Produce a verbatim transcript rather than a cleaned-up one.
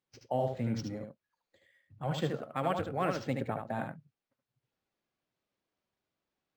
all things new. I want you to, I want you, want us to think about that.